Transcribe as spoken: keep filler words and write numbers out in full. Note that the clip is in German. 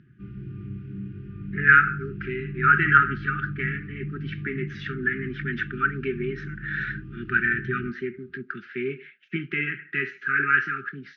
Ja, okay. Ja, den habe ich auch gerne. Gut, ich bin jetzt schon länger nicht mehr in Spanien gewesen, aber äh, die haben sehr guten Kaffee. Ich finde, der, der ist teilweise auch nicht